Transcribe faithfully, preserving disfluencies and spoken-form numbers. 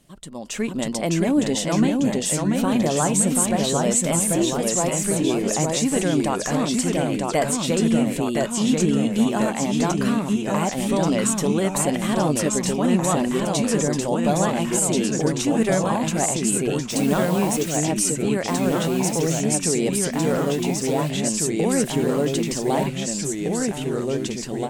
Optimal treatment Optimal and treatment no additional and maintenance. No Find a licensed specialist and see what's right for you at Juvederm dot com today. That's J U V E D E R M dot com. Add fullness to lips and adults over twenty-one with Juvederm Volbella X C or Juvederm Ultra X C. Do not use if you have severe allergies or a history of severe allergic reactions, or if you're allergic to light, or if you're allergic to light.